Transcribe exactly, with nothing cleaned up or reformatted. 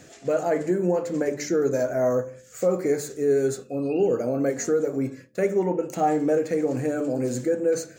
But I do want to make sure that our focus is on the Lord. I want to make sure that we take a little bit of time, meditate on Him, on His goodness,